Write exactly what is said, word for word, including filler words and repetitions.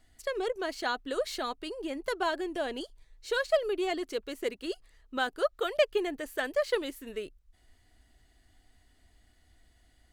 Customer మా షాప్లో shopping ఎంత బాగుందో అని సోషల్ మీడియాలో చెప్పేసరికి మాకు కొండెక్కినంత సంతోషమేసింది.